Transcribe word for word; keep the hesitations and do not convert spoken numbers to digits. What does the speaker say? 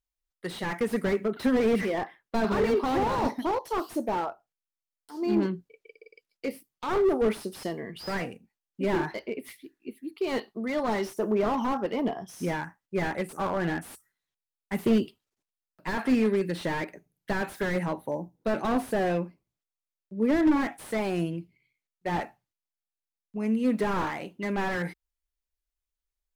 The Shack is a great book to read. Yeah. By I mean, Paul, Paul talks about, I mean, mm-hmm. if I'm the worst of sinners. Right. Yeah. If, if you can't realize that we all have it in us. Yeah. Yeah. It's all in us. I think after you read The Shack, that's very helpful. But also, we're not saying that when you die, no matter